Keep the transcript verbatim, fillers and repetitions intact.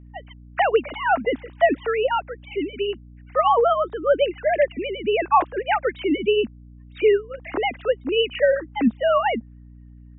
that we could have this sensory opportunity for all levels of living throughout our community, and also the opportunity to connect with nature. And so I